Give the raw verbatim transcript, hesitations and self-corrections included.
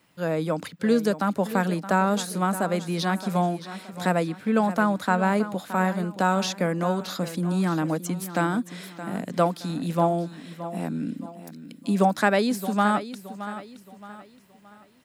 Euh, ils ont pris plus de temps pour faire les tâches. Souvent, ça va être des gens qui vont travailler plus longtemps au travail pour faire une tâche qu'un autre finit en la moitié du temps. Euh, donc, ils, ils vont, euh, ils vont travailler souvent